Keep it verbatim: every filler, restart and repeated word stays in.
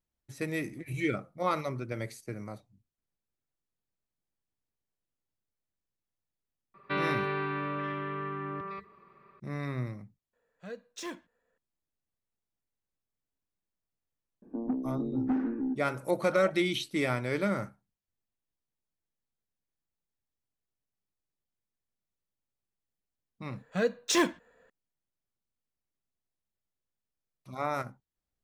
Seni üzüyor. O anlamda demek istedim ben. Hmm. Hmm. Anladım. Yani o kadar değişti yani, öyle mi? Hmm. Ha.